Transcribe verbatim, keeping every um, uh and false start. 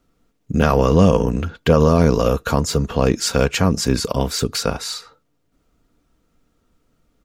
Now alone, Delilah contemplates her chances of success.